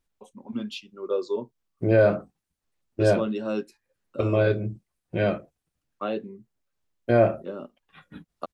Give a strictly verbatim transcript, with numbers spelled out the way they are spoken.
auf ein Unentschieden oder so. Ja. Das ja. wollen die halt vermeiden. Äh, ja. Vermeiden. Ja. Ja.